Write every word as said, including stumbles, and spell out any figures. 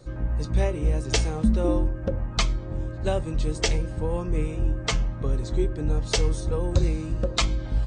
As petty as it sounds though, loving just ain't for me, but it's creeping up so slowly.